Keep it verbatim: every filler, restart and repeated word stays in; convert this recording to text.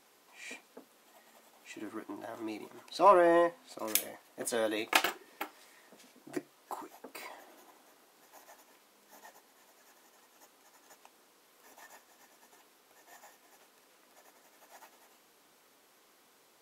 Should have written down medium. Sorry, sorry. It's early. The quick.